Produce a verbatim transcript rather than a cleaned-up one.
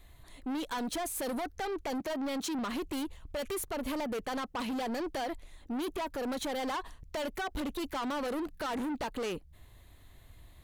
मी आमच्या सर्वोत्तम तंत्रज्ञांची माहिती प्रतिस्पर्ध्याला देताना पाहिल्यानंतर मी त्या कर्मचाऱ्याला तडकाफडकी कामावरून काढून टाकले.